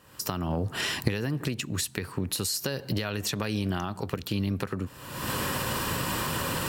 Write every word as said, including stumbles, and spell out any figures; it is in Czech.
stanou. Kde je ten klíč úspěchu? Co jste dělali třeba jinak oproti jiným produktům?